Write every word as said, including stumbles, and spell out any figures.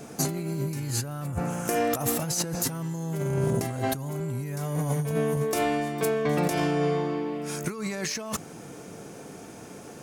عزیزم قفس تموم دنیا روی شاخ